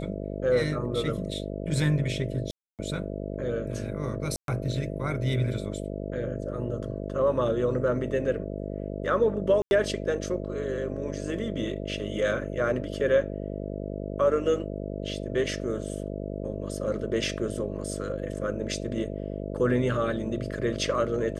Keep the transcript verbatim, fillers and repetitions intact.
Evet, e, şekil, düzenli bir şekilde çıkıyorsa evet. e, orada sahtecilik var diyebiliriz dostum. Evet, anladım. Tamam abi, onu ben bir denerim. Ya ama bu bal gerçekten çok e, mucizevi bir şey ya. Yani bir kere arının işte beş göz olması, arada beş göz olması, efendim işte bir koloni halinde bir kraliçe arının etrafında